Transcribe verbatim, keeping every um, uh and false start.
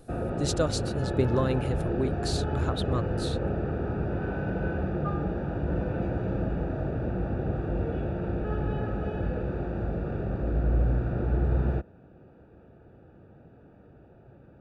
This dust has been lying here for weeks, perhaps months.